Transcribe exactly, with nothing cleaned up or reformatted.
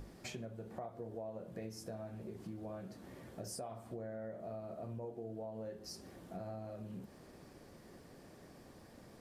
of the proper wallet based on if you want a software, uh, a mobile wallet, um,